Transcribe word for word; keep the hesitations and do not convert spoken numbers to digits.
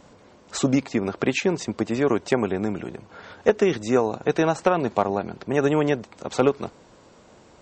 субъективных причин симпатизируют тем или иным людям. Это их дело, это иностранный парламент. Мне до него нет абсолютно